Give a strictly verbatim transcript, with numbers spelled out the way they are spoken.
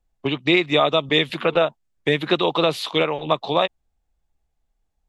Çocuk değil ya, adam Benfica'da Benfica'da o kadar skorer olmak kolay.